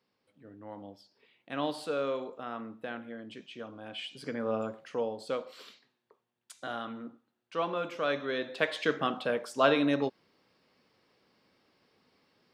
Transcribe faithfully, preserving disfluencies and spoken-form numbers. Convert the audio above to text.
your normals. And also um, down here in G L Mesh, this is getting a lot of control. So um, draw mode, tri-grid, texture, pump text, lighting enable.